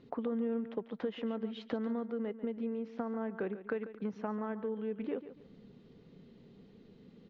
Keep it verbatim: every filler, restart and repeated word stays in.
kullanıyorum. Toplu taşımada hiç tanımadığım, etmediğim insanlar, garip garip insanlar da oluyor biliyorsun.